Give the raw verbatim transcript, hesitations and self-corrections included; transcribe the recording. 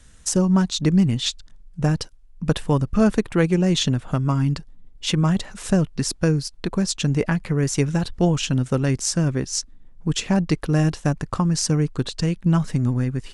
so much diminished that, but for the perfect regulation of her mind, she might have felt disposed to question the accuracy of that portion of the late service which had declared that the commissary could take nothing away with